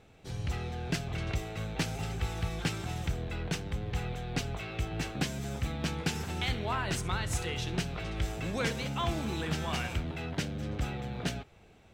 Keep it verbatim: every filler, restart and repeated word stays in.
And why is my station, we're the only one?